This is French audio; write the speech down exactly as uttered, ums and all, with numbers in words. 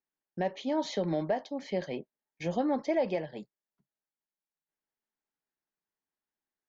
M'appuyant sur mon bâton ferré, je remontai la galerie.